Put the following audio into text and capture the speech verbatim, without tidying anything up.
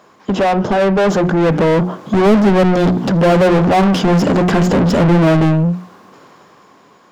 If your employable is agreeable, you won't even need to bother with long queues at the customs every morning.